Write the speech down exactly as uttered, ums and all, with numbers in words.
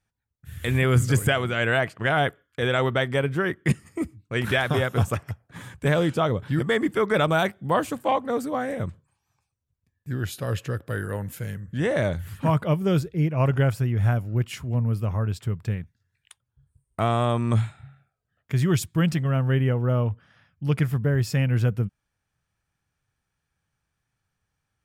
And it was just, that was the interaction. Like, all right. And then I went back and got a drink. Like, he dapped me up and was like, the hell are you talking about? You, it made me feel good. I'm like, Marshall Faulk knows who I am. You were starstruck by your own fame. Yeah. Hawk, of those eight autographs that you have, which one was the hardest to obtain? Um, Because you were sprinting around Radio Row looking for Barry Sanders at the